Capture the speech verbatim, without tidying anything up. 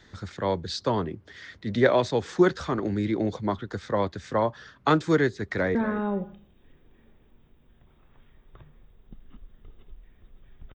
vrae bestaan nie. Die D A sal voortgaan om hierdie ongemaklike vrae te vra, antwoorde te kry. Wow.